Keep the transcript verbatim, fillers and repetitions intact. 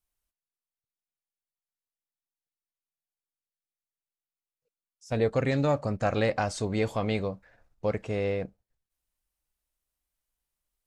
Salió corriendo a contarle a su viejo amigo, porque